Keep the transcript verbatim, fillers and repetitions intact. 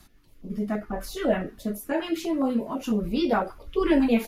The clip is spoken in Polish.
Gdy tak patrzyłem, przedstawił się moim oczom widok, który mnie